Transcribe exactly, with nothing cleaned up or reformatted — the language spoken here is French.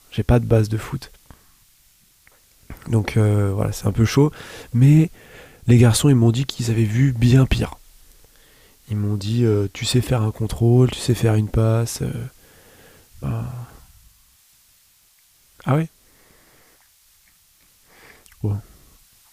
J'ai pas de base de foot. Donc euh, voilà, c'est un peu chaud. Mais les garçons, ils m'ont dit qu'ils avaient vu bien pire. Ils m'ont dit, euh, tu sais faire un contrôle, tu sais faire une passe. Euh, ben... Ah ouais ? Bon.